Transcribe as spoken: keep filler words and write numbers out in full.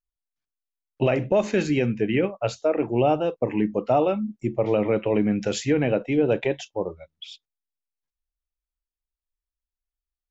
La hipòfisi anterior està regulada per l'hipotàlem i per la retroalimentació negativa d'aquests òrgans.